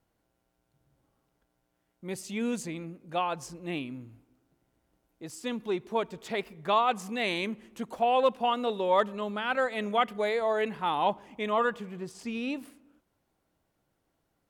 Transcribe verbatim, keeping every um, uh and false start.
Misusing God's name is simply put to take God's name to call upon the Lord, no matter in what way or in how, in order to deceive,